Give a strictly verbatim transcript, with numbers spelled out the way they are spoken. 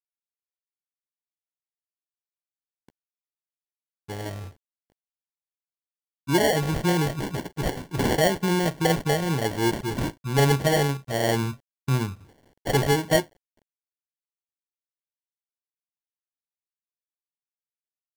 Ja, also ich meine, ich weiß mir das manchmal an, also momentan, ähm, hm, also das